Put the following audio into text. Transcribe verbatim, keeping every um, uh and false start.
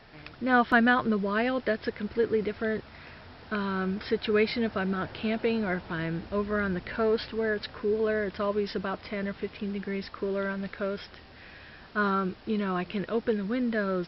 Now if I'm out in the wild, that's a completely different um, situation. If I'm out camping or if I'm over on the coast where it's cooler, it's always about ten or fifteen degrees cooler on the coast. Um, you know, I can open the windows